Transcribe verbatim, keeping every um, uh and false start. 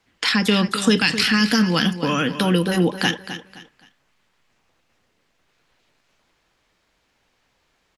他就会把他干不完的活都留给我干。